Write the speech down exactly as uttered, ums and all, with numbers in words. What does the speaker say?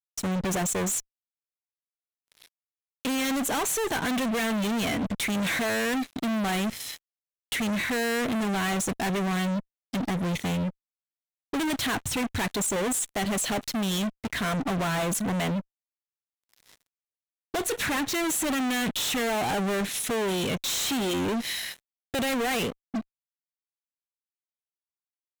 someone possesses. And it's also the underground union between her and life, between her and the lives of everyone and everything. What are the top three practices that has helped me become a wise woman? What's a practice that I'm not sure I'll ever fully achieve, but I write?